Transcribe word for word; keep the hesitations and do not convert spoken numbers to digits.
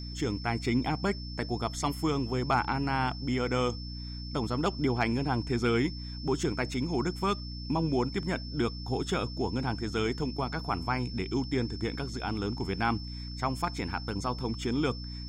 trưởng tài chính a pếch tại cuộc gặp song phương với bà Anna Bierder, Tổng Giám đốc điều hành Ngân hàng Thế giới, Bộ trưởng Tài chính Hồ Đức Phước mong muốn tiếp nhận được hỗ trợ của Ngân hàng Thế giới thông qua các khoản vay để ưu tiên thực hiện các dự án lớn của Việt Nam trong phát triển hạ tầng giao thông chiến lược